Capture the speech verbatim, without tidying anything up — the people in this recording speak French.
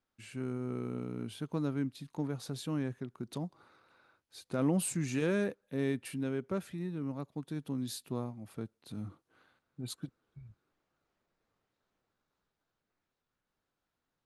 Je, je sais qu'on avait une petite conversation il y a quelque temps. C'est un long sujet et tu n'avais pas fini de me raconter ton histoire, en fait. Est-ce que...